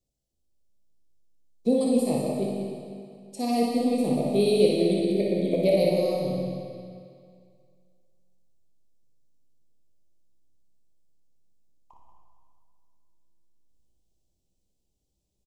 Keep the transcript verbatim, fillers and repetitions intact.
พึ่งมันมีสามประเภทใช่พึ่งมันมีสามประเภทมันมีมันมีประเภทอะไรบ้าง